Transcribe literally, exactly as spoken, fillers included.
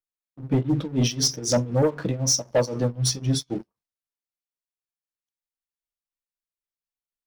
O perito legista examinou a criança após a denúncia de estupro.